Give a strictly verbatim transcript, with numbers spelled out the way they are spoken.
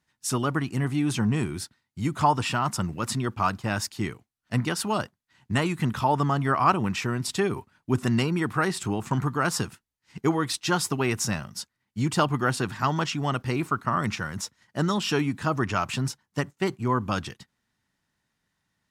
Celebrity interviews or news, you call the shots on what's in your podcast queue. And guess what? Now you can call them on your auto insurance too with the Name Your Price tool from Progressive. It works just the way it sounds. You tell Progressive how much you want to pay for car insurance, and they'll show you coverage options that fit your budget.